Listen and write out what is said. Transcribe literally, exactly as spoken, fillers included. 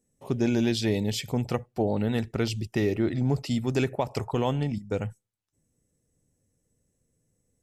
Al delle lesene si contrappone nel presbiterio il motivo delle quattro colonne libere.